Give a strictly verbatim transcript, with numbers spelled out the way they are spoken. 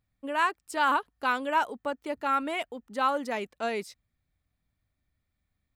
कांगड़ाक चाह कांगड़ा उपत्यकामे उपजाओल जाइत अछि।